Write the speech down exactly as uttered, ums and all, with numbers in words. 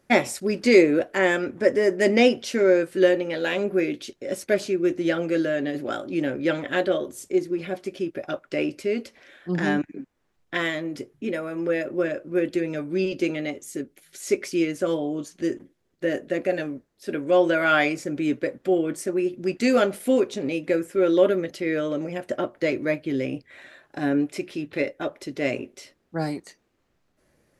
Yes, we do. Um, but the, the nature of learning a language, especially with the younger learners, well, you know, young adults, is we have to keep it updated. Mm-hmm. Um, and, you know, and we're we're we're doing a reading and it's uh, six years old, that that they're going to sort of roll their eyes and be a bit bored. So we we do unfortunately go through a lot of material and we have to update regularly um, to keep it up to date. Right.